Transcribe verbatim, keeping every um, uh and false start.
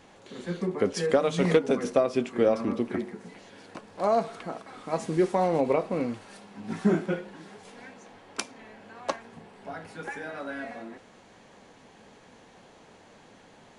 Kad si караш ракета, ти става всичко ясно тук. А, аз съм бил фанал на обратно. Пак ще се яда да е.